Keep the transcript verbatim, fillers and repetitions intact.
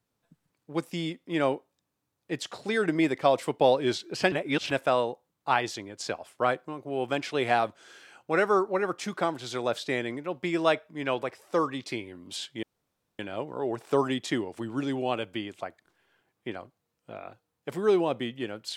with the, you know, it's clear to me that college football is essentially N F L-izing itself, right? We'll eventually have whatever whatever two conferences are left standing. It'll be like, you know, like thirty teams, you know, or, or thirty-two if we really want to be like, you know, uh, if we really want to be, you know,